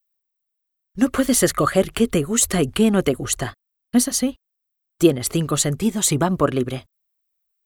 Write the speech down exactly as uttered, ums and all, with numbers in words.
No puedes escoger qué te gusta y qué no te gusta. Es así. Tienes cinco sentidos y van por libre.